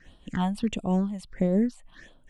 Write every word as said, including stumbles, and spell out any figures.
answer to all his prayers.